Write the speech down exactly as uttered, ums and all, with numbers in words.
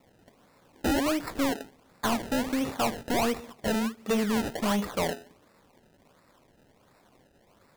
Humans who actively have voice and they will cry so.